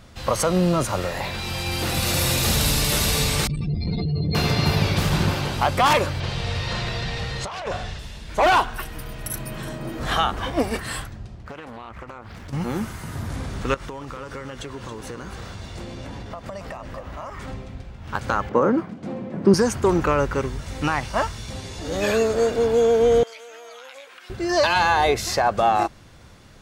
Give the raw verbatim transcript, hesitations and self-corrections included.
प्रसन्न झालोय. हात काढ. सोडा. हा खरे माकडा, तुला तोंड काळं करण्याची खूप हौस आहे ना. आपण एक काम करू. हा आता आपण तुझंच तोंड काळं करू. नाही शाबास.